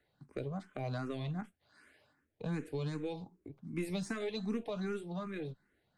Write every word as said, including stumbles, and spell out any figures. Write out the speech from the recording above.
var. Hala da oynar. Evet, voleybol. Biz mesela öyle grup arıyoruz, bulamıyoruz.